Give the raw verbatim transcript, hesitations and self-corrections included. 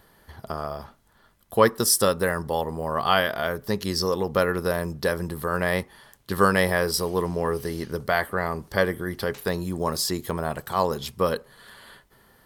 Uh, quite the stud there in Baltimore. I, I think he's a little better than Devin Duvernay. Duvernay has a little more of the, the background pedigree type thing you want to see coming out of college, but